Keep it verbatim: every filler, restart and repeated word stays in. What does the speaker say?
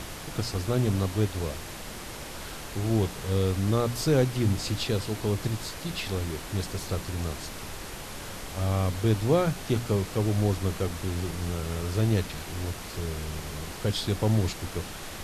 только сознанием на бэ два. Вот, э, на цэ один сейчас около тридцати человек вместо ста тринадцати. А бэ два, тех, кого, кого можно как бы занять вот, э, в качестве помощников,